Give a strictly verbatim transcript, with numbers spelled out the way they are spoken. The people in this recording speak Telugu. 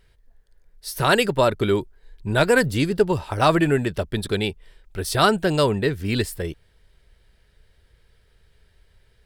స్థానిక పార్కులు నగర జీవితపు హడావిడి నుండి తప్పించుకొని ప్రశాంతంగా ఉండే వీలిస్తాయి.